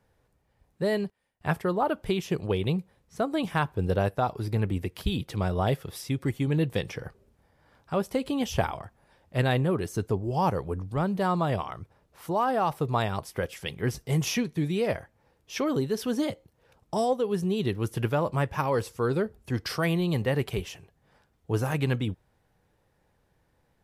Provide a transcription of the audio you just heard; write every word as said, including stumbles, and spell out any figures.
Then, after a lot of patient waiting, something happened that I thought was going to be the key to my life of superhuman adventure. I was taking a shower, and I noticed that the water would run down my arm, fly off of my outstretched fingers, and shoot through the air. Surely this was it. All that was needed was to develop my powers further through training and dedication. Was I going to be